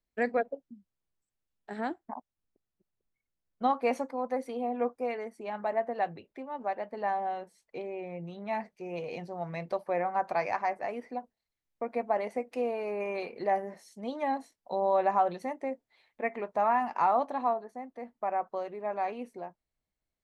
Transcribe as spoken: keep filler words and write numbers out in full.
Recuerdo. Ajá. No, que eso que vos decís es lo que decían varias de las víctimas, varias de las eh, niñas que en su momento fueron atraídas a esa isla, porque parece que las niñas o las adolescentes reclutaban a otras adolescentes para poder ir a la isla.